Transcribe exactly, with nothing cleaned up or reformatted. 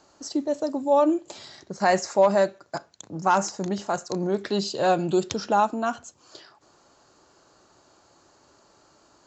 ist viel besser geworden. Das heißt, vorher war es für mich fast unmöglich, ähm, durchzuschlafen nachts.